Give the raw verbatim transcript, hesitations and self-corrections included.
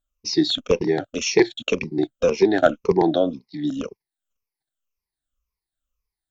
L'officier supérieur est chef du cabinet d'un général commandant de division.